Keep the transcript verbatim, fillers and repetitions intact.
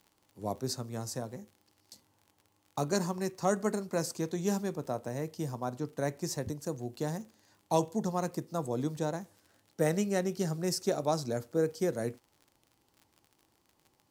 वापस हम यहाँ से आ गए। अगर हमने थर्ड बटन प्रेस किया तो ये हमें बताता है कि हमारी जो ट्रैक की सेटिंग्स है वो क्या है, आउटपुट हमारा कितना वॉल्यूम जा रहा है, पैनिंग यानी कि हमने इसकी आवाज़ लेफ्ट पे रखी है राइट